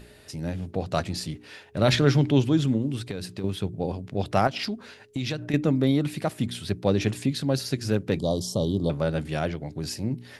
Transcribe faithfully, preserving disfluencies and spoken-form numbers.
assim, né? O portátil em si. Ela acho que ela juntou os dois mundos, que é você ter o seu portátil e já ter também ele ficar fixo. Você pode deixar ele fixo, mas se você quiser pegar e sair, levar na viagem, alguma coisa assim,